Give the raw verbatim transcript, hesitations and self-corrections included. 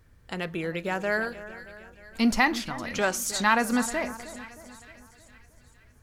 and a beer together. Intentionally. Just not as a mistake.